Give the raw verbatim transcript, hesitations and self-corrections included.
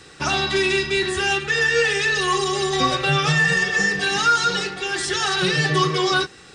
حبيبي زميل ومعي لذلك شاهد